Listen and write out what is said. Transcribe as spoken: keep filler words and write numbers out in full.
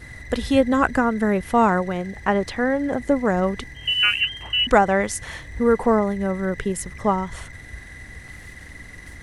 But he had not gone very far when, at a turn of the road, brothers who were quarreling over a piece of cloth.